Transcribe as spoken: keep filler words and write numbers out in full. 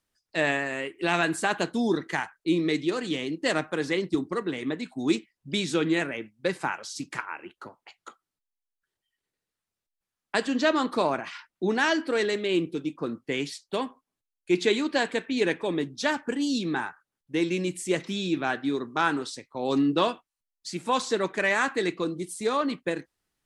eh, l'avanzata turca in Medio Oriente rappresenti un problema di cui bisognerebbe farsi carico. Ecco. Aggiungiamo ancora un altro elemento di contesto che ci aiuta a capire come già prima dell'iniziativa di Urbano secondo si fossero create le condizioni per